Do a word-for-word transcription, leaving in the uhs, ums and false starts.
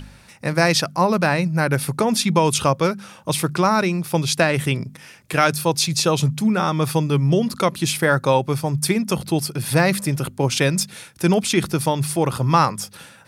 en wijzen allebei naar de vakantieboodschappen als verklaring van de stijging. Kruidvat ziet zelfs een toename van de mondkapjesverkopen van twintig tot vijfentwintig procent ten opzichte van vorige maand.